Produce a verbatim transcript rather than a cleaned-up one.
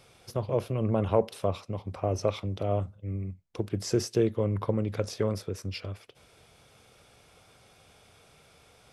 ist noch offen und mein Hauptfach noch ein paar Sachen da in Publizistik und Kommunikationswissenschaft.